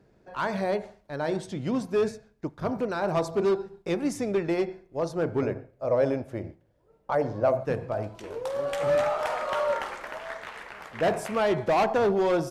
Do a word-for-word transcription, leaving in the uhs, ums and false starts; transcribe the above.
I had, and I used to use this to come to Nair Hospital every single day, was my Bullet, a Royal Enfield. I loved that bike. That's my daughter who was